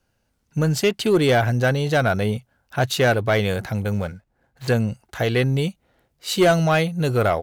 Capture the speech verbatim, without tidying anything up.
मोनसे थिउरिया हान्जानि जानानै हाथियार बायनो थांदोंमोन जों थाइलेण्डनि चियांमाइ नोगोराव।